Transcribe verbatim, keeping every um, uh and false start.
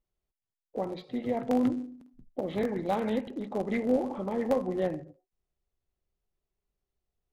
Quan estigui a punt, poseu-hi l'ànec i cobriu-ho amb aigua bullent.